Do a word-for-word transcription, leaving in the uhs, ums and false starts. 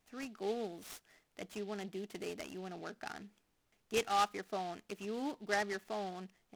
three goals that you want to do today, that you want to work on. Get off your phone. If you grab your phone